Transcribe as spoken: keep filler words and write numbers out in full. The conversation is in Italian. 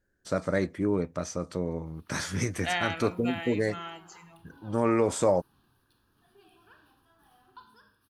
Saprei più, è passato talmente Eh, tanto vabbè, tempo che immagino. non lo so.